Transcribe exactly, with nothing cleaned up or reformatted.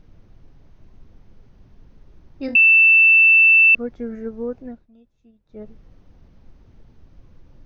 Против животных не читер.